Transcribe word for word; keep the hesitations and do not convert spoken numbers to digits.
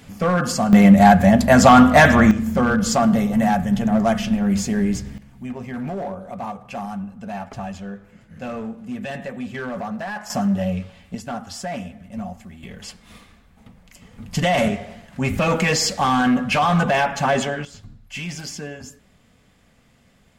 third Sunday in Advent, as on every third Sunday in Advent in our lectionary series, we will hear more about John the Baptizer, though the event that we hear of on that Sunday is not the same in all three years. Today, we focus on John the Baptizer's, Jesus's,